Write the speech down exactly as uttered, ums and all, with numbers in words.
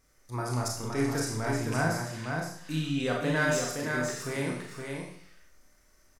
más, más protestas y más y más y más. Y apenas, y apenas fue, que fue